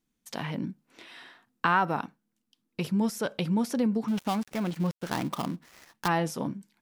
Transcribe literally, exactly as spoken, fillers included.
dahin. Aber ich musste, ich musste dem Buch eine Chance geben und ich musste reinkommen. Also,